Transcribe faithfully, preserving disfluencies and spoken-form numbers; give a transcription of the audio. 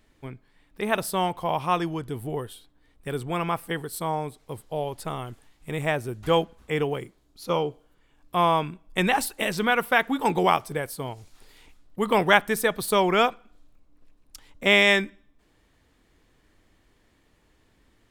when they had a song called Hollywood Divorce that is one of my favorite songs of all time, and it has a dope eight oh eight. So, um, and that's, as a matter of fact, we're going to go out to that song. We're going to wrap this episode up, and